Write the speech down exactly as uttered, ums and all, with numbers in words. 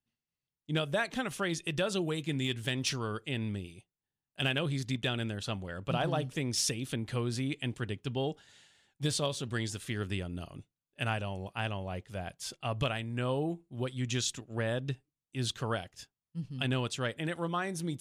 You know, that kind of phrase, it does awaken the adventurer in me. And I know he's deep down in there somewhere, but mm-hmm. I like things safe and cozy and predictable. This also brings the fear of the unknown. And I don't I don't like that. Uh, but I know what you just read is correct. Mm-hmm. I know it's right. And it reminds me